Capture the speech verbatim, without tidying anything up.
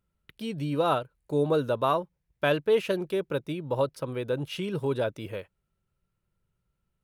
की दीवार कोमल दबाव, पैल्पेशन के प्रति बहुत संवेदनशील हो जाती है।